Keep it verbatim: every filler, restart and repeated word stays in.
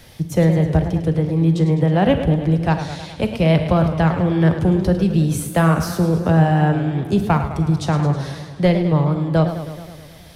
del Partito degli Indigeni della Repubblica e che porta un punto di vista su ehm, i fatti, diciamo, del mondo.